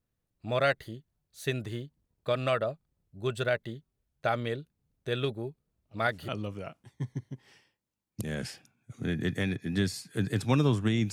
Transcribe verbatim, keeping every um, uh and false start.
Marathi, Sindhi, Kannada, Gujarati, Tamil, Telugu, Maghi I love that. Yes. It, and it just, it, it's one of those reads